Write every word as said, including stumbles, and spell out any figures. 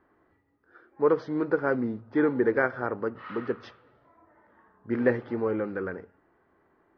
moo tax suñ mënta xam yi cëram bi da kaa xaar ba ba jot ci billahi kii mooy l'homme de l'année